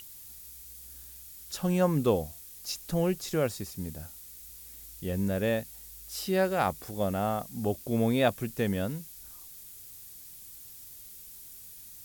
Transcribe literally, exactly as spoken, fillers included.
청염도, 치통을 치료할 수 있습니다. 옛날에 치아가 아프거나 목구멍이 아플 때면